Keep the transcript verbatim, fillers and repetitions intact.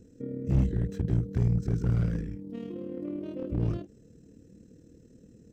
eager to do things as I want